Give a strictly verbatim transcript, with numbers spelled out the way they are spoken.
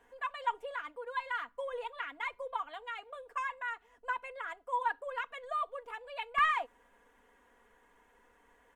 มึงต้องไปลงที่หลานกูด้วยล่ะกูเลี้ยงหลานได้กูบอกแล้วไงมึงคลอดมามาเป็นหลานกูอ่ะกูรับเป็นลูกบุญธรรมก็ยังได้